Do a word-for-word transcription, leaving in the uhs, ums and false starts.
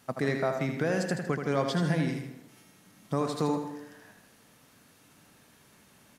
आपके लिए काफ़ी बेस्ट फुटवेयर ऑप्शन है ये दोस्तों।